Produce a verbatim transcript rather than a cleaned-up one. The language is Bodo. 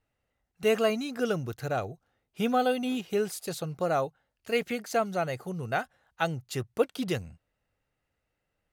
देग्लायनि गोलोम बोथोराव हिमालयनि हिल स्टेशनफोराव ट्रेफिक जाम जानायखौ नुना आं जोबोद गिदों।